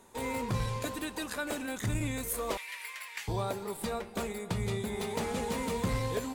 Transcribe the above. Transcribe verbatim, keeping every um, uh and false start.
كترة الخان الرخيصة وقالوا فيها الطيبين.